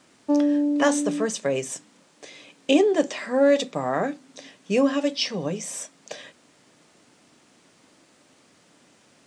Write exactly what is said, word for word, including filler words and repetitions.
That's the first phrase. In the third bar, you have a choice